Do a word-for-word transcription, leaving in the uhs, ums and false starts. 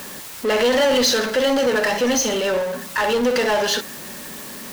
La guerra le sorprende de vacaciones en León, habiendo quedado su